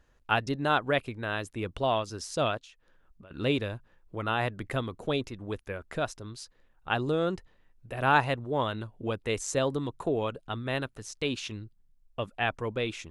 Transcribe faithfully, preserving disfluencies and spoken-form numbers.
I did not recognize the applause as such, but later, when I had become acquainted with their customs, I learned that I had won what they seldom accord a manifestation of approbation.